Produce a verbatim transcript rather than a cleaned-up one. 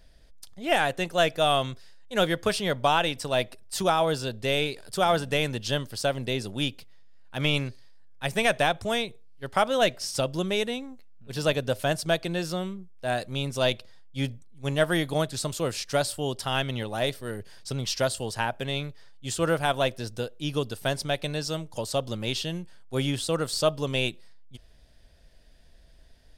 Yeah, I think like, um, you know, if you're pushing your body to like two hours a day, two hours a day in the gym for seven days a week, I mean, I think at that point, you're probably like sublimating, which is like a defense mechanism. That means like you, whenever you're going through some sort of stressful time in your life or something stressful is happening, you sort of have like this the ego defense mechanism called sublimation, where you sort of sublimate